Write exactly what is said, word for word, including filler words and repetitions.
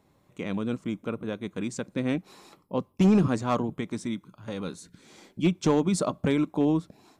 कि अमेजोन फ्लिपकार्ट पर जाके खरीद सकते हैं और तीन हज़ार रुपये के सिर्फ है बस। ये चौबीस अप्रैल को